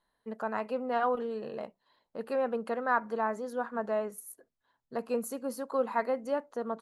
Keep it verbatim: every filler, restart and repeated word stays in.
ان كان عاجبني اوي ال- الكيمياء بين كريم عبد العزيز واحمد عز. لكن سيكو سيكو والحاجات ديت ما